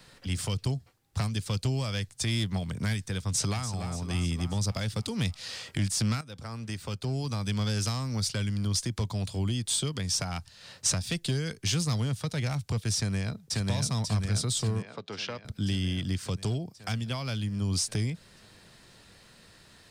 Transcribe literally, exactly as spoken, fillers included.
les photos. Prendre des photos avec, tu sais, bon, maintenant, les téléphones cellulaires ont des, des bons appareils photo, mais ultimement, de prendre des photos dans des mauvais angles, où la luminosité n'est pas contrôlée et tout ça, ben ça, ça fait que juste d'envoyer un photographe professionnel, tu passes en, après ça sur Photoshop les, les photos, améliore la luminosité,